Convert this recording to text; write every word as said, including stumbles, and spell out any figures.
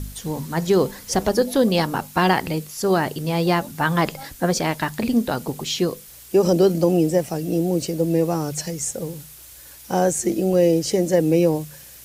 Chu maju sapato chu nia ma para le chua inia ya bangal baba sha ka kling to gu gu shu 有很多的农民在防疫目前都没有办法采收啊是因为现在没有